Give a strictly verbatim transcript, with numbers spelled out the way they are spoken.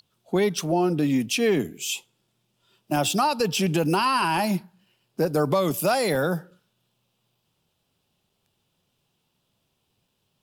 which one do you choose? Now, it's not that you deny that they're both there.